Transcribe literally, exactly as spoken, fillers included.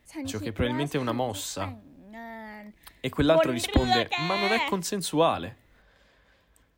Cioè che probabilmente è una mossa. E quell'altro risponde: ma non è consensuale.